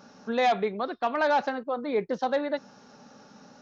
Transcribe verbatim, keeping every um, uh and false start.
பிள்ளை அப்படிங்கும்போது கமலஹாசனுக்கு வந்து எட்டு சதவீதம்